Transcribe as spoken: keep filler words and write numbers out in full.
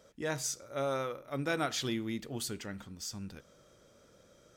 Yes, uh, and then actually we also drank on the Sunday.